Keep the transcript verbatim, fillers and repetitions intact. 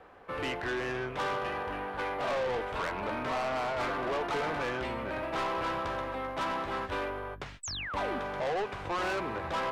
Be grin, oh friend of mine, welcome in. Old friend.